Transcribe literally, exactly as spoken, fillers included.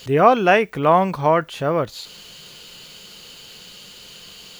They all like long hot showers.